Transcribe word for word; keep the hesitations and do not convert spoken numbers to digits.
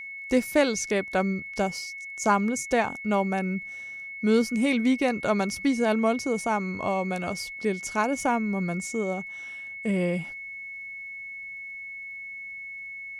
det fællesskab, der, der samles der, når man mødes en hel weekend, og man spiser alle måltider sammen, og man også bliver lidt trætte sammen, og man sidder øh,